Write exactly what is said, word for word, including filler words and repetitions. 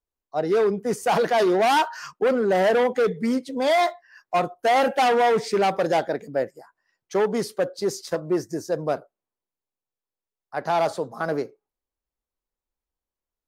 और ये उनतीस साल का युवा उन लहरों के बीच में और तैरता हुआ उस शिला पर जाकर के बैठ गया। चौबीस, पच्चीस, छब्बीस दिसंबर अठारह सौ बानवे